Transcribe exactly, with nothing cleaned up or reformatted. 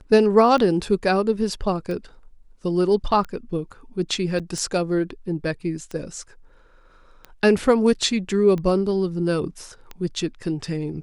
Then Rawdon took out of his pocket the little pocketbook which he had discovered in Becky's desk, and from which he drew a bundle of notes which it contained.